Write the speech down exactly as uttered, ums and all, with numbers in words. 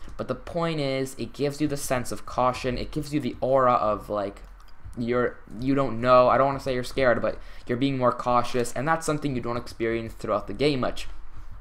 But the point is, it gives you the sense of caution. It gives you the aura of like, you're you don't know. I don't want to say you're scared, but you're being more cautious, and that's something you don't experience throughout the game much.